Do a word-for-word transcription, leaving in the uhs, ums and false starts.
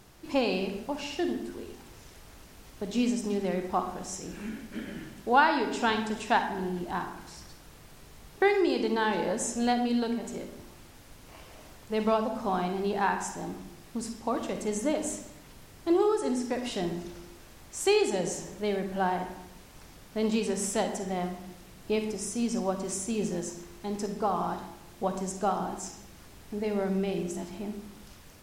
pay or shouldn't we? But Jesus knew their hypocrisy. Why are you trying to trap me? He asked. Bring me a denarius and let me look at it. They brought the coin, and he asked them, whose portrait is this? And whose inscription? Caesar's, they replied. Then Jesus said to them, give to Caesar what is Caesar's, and to God what is God's. And they were amazed at him.